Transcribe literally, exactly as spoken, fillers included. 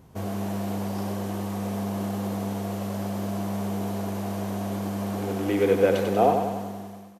Leave it at that for now.